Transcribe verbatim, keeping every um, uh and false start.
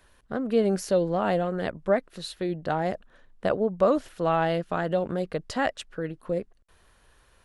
I'm getting so light on that breakfast food diet that we'll both fly if I don't make a touch pretty quick.